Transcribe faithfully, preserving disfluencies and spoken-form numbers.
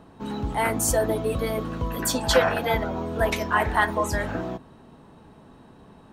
and so they needed, the teacher needed like an iPad holder.